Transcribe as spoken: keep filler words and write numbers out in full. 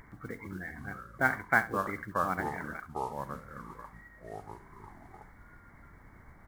Put it in there. That, that in fact, will be a compiler error.